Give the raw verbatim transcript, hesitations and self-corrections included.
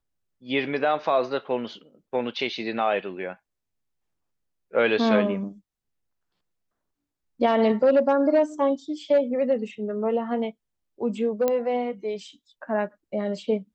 yirmiden fazla konu, konu çeşidine ayrılıyor. Öyle söyleyeyim. Hmm. Yani böyle ben biraz sanki şey gibi de düşündüm. Böyle hani ucube ve değişik karakter yani şey